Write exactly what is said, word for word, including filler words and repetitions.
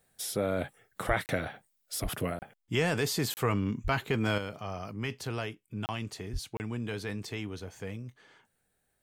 uh, cracker software. Yeah, this is from back in the uh, mid to late nineties when Windows N T was a thing.